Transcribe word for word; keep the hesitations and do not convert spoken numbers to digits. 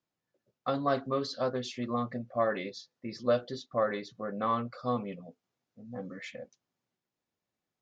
Unlike most other Sri Lankan parties, these leftist parties were non-communal in membership.